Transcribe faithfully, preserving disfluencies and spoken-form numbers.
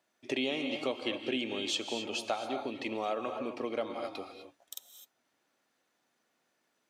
Tria indicò che il primo e il secondo stadio continuarono come programmato.